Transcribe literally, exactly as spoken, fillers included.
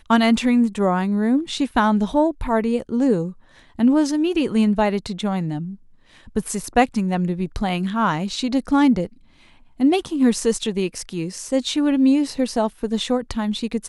On entering the drawing room, she found the whole party at loo, and was immediately invited to join them. But suspecting them to be playing high, she declined it, and making her sister the excuse, said she would amuse herself for the short time she could